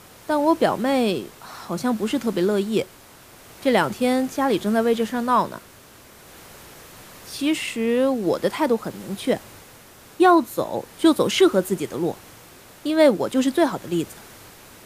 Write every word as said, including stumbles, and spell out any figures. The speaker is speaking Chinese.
但我表妹好像不是特别乐意。这两天家里正在为这事儿闹呢。其实我的态度很明确，要走就走适合自己的路，因为我就是最好的例子。